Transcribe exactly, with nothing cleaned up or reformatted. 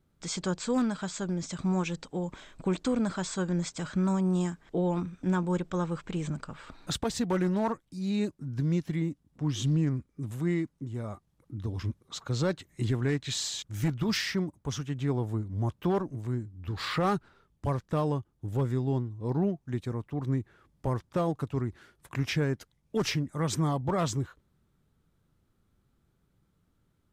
ситуационных особенностях, может, о культурных особенностях, но не о наборе половых признаков. Спасибо, Ленор. И Дмитрий Кузьмин, вы, я должен сказать, являетесь ведущим, по сути дела, вы мотор, вы душа портала Вавилон точка ру, литературный портал, который включает очень разнообразных